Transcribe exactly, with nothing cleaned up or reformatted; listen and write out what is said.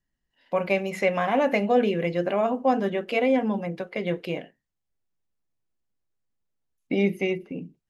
porque mi semana la tengo libre. Yo trabajo cuando yo quiera y al momento que yo quiera. Sí, sí, sí.